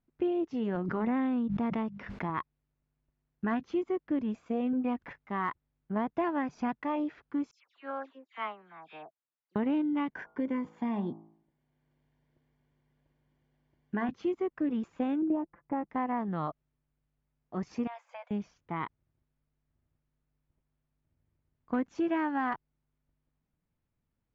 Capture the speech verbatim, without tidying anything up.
ページをご覧いただくか、まちづくり戦略課または社会福祉協議会までご連絡ください。まちづくり戦略課からのお知らせでした。こちらは